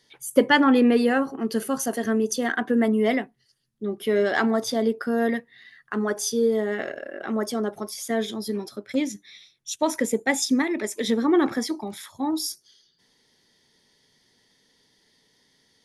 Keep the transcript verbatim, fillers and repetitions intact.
Si t'es pas dans les meilleurs, on te force à faire un métier un peu manuel. Donc, euh, à moitié à l'école, à moitié, euh, à moitié en apprentissage dans une entreprise. Je pense que c'est pas si mal parce que j'ai vraiment l'impression qu'en France,